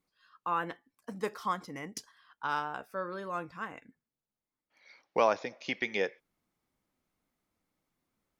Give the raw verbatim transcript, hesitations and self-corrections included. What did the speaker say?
on the continent uh, for a really long time. Well, I think keeping it